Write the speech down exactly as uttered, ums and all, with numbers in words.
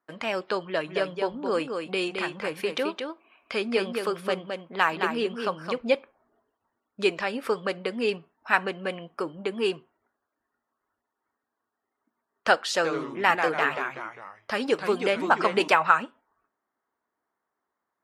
theo Tôn Lợi Nhân bốn người đi thẳng về phía trước. Thế nhưng Phương Minh mình lại đứng im không nhúc nhích. Nhìn thấy Phương Minh đứng im, Hoa Minh Minh cũng đứng im. Thật sự là tự đại. Thấy Dược Vương đến mà không đi chào hỏi.